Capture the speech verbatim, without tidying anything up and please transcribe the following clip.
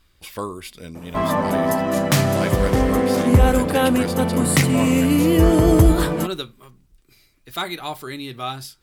first, and you know somebody's life threatening. One of the, if I could offer any advice,